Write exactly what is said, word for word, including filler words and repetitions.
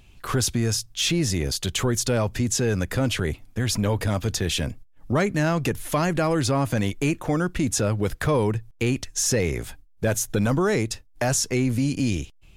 Crispiest, cheesiest Detroit-style pizza in the country. There's no competition. Right now, get five dollars off any eight-corner pizza with code eight save. That's the number eight, S A V E.